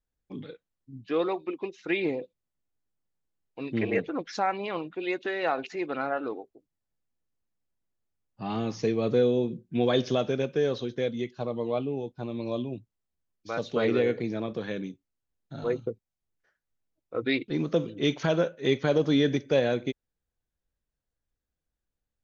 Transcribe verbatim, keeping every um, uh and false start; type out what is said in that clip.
जो लोग बिल्कुल फ्री है उनके लिए हम्म। तो नुकसान ही है, उनके लिए तो ये आलसी ही बना रहा है लोगों को। हाँ सही बात है, वो मोबाइल चलाते रहते हैं और सोचते हैं यार ये खाना मंगवा लूं वो खाना मंगवा लूं, सब बस तो आ वही ही जाएगा, वही कहीं जाना तो है नहीं। वही हाँ। तो अभी। नहीं मतलब हम्म, एक फायदा, एक फायदा तो ये दिखता है यार कि